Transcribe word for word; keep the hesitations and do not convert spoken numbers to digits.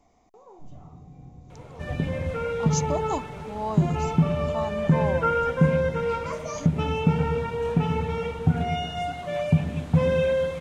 А что такое Суханлов?